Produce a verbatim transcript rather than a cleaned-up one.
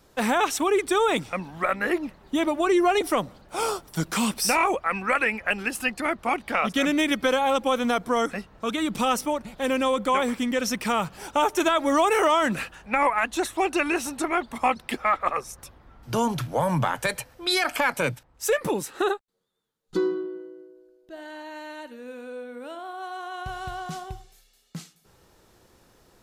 The house? What are you doing? I'm running. Yeah, but what are you running from? The cops. No, I'm running and listening to our podcast. You're gonna need a better alibi than that, bro. Hey? I'll get your passport, and I know a guy no. who can get us a car. After that, we're on our own. No, I just want to listen to my podcast. Don't wombat it, meerkat it. Simples. Better